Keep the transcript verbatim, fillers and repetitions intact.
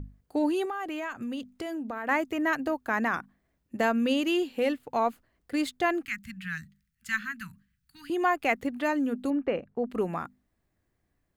ᱠᱳᱦᱤᱢᱟ ᱨᱮᱭᱟᱜ ᱢᱤᱫᱴᱟᱝ ᱵᱟᱰᱟᱭ ᱛᱮᱱᱟᱜ ᱫᱚ ᱠᱟᱱᱟ ᱫᱟ Marie help of Christian cathedral, ᱡᱟᱦᱟᱸ ᱫᱚ ᱠᱳᱦᱤᱢᱟ ᱠᱮᱛᱷᱮᱰᱨᱟᱞ ᱧᱩᱛᱩᱢ ᱛᱮ ᱩᱯᱨᱩᱢᱟ ᱾